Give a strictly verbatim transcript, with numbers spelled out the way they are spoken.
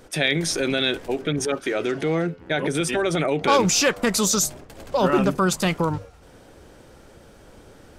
tanks and then it opens up the other door? Yeah, because oh, this door doesn't open. Oh shit, Pixels just opened Run. the first tank room.